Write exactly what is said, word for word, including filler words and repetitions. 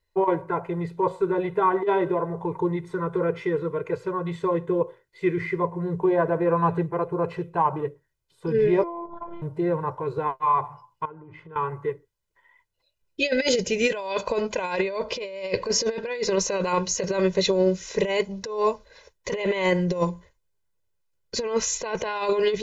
volta che mi sposto dall'Italia e dormo col condizionatore acceso, perché sennò di solito si riusciva comunque ad avere una temperatura accettabile. Sto Mm. giro è una cosa allucinante. Io invece ti dirò al contrario che questo febbraio sono stata ad Amsterdam e facevo un freddo tremendo. Sono stata con i miei